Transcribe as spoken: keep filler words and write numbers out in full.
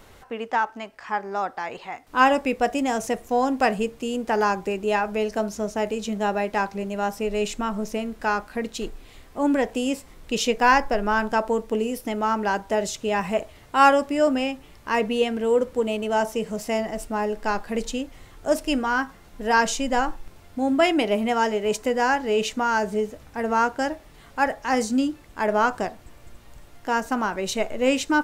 पीड़िता अपने घर लौट आई है। आरोपी पति ने उसे फोन पर ही तीन तलाक दे दिया। वेलकम सोसाइटी झिंगाबाई टाकली निवासी रेशमा हुसैन काखड़ची उम्र तीस की शिकायत पर मानकापुर पुलिस ने मामला दर्ज किया है। आरोपियों में आईबीएम रोड पुणे निवासी हुसैन इस्माइल काखड़ची, उसकी मां राशिदा, मुंबई में रहने वाले रिश्तेदार रेशमा अजीज अडवाकर और अजनी अडवाकर का समावेश है। रेशमा